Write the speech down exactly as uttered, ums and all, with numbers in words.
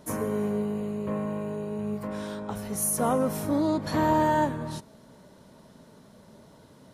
Of his sorrowful past.